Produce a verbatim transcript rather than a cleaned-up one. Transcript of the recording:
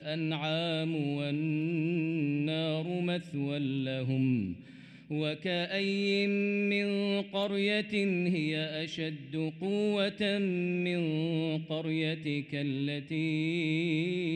الأنعام والنار مثوى لهم وكأي من قرية هي أشد قوة من قريتك التي